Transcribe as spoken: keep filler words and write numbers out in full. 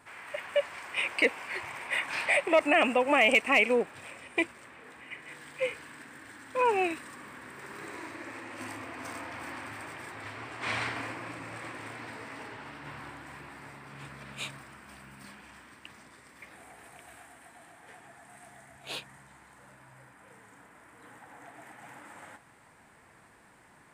รถน้ำตกใหม่ให้ถ่ายรูป